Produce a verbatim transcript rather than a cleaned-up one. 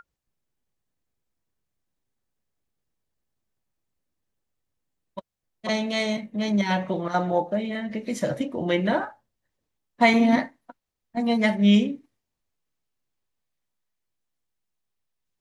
nghe nghe nghe nhạc cũng là một cái cái cái sở thích của mình đó. Hay hả? Hay nghe nhạc gì?